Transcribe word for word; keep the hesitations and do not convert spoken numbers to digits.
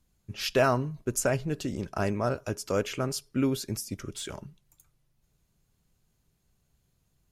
Stern bezeichnete ihn einmal als Deutschlands Blues-Institution.